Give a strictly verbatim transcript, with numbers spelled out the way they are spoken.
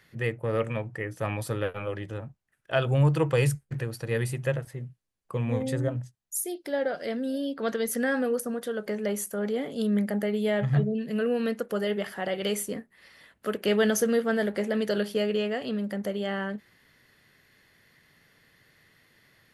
de Ecuador, ¿no? Que estamos hablando ahorita. ¿Algún otro país que te gustaría visitar así, con muchas Mm, ganas? Sí, claro. A mí, como te mencionaba, me gusta mucho lo que es la historia y me encantaría Ujú. algún- en algún momento poder viajar a Grecia, porque, bueno, soy muy fan de lo que es la mitología griega y me encantaría